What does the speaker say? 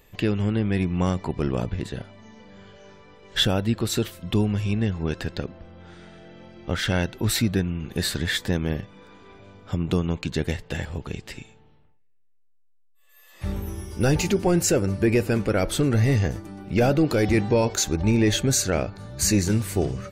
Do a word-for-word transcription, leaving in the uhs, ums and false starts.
कि उन्होंने मेरी मां को बुलवा भेजा। शादी को सिर्फ दो महीने हुए थे तब, और शायद उसी दिन इस रिश्ते में हम दोनों की जगह तय हो गई थी। बानवे पॉइंट सात बिग एफएम पर आप सुन रहे हैं यादों का idiot box with Nilesh Mishra season four.